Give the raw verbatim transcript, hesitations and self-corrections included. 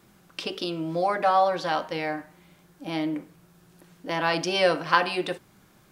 kicking more dollars out there, and that idea of how do you